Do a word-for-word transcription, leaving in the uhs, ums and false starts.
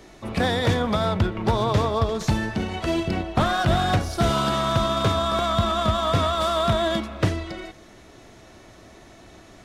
Came and it was out of sight.